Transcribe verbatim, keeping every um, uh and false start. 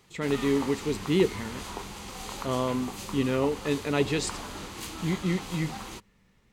trying to do, which was be a parent. Um, you know, and, and I just, you, you, you,